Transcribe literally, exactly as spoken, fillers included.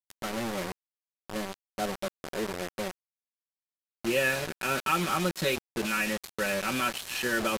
Yeah, I, I'm I'm gonna take the Niners spread. I'm not sure about